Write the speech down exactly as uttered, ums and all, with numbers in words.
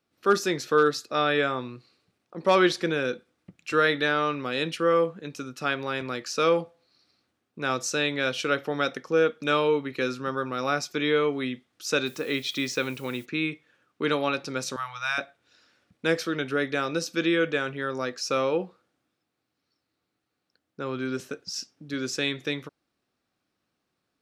first things first, I um I'm probably just gonna drag down my intro into the timeline like so. Now it's saying uh, should I format the clip? No, because remember in my last video we set it to H D seven twenty p. We don't want it to mess around with that. Next we're gonna drag down this video down here like so. Then we'll do the th do the same thing for